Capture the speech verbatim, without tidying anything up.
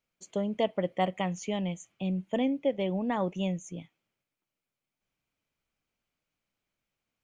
gustó interpretar canciones en frente de una audiencia.